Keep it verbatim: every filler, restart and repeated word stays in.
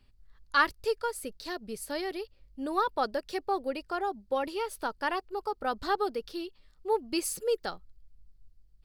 ଆର୍ଥିକ ଶିକ୍ଷା ବିଷୟରେ ନୂଆ ପଦକ୍ଷେପଗୁଡ଼ିକର ବଢ଼ିଆ ସକାରାତ୍ମକ ପ୍ରଭାବ ଦେଖି ମୁଁ ବିସ୍ମିତ।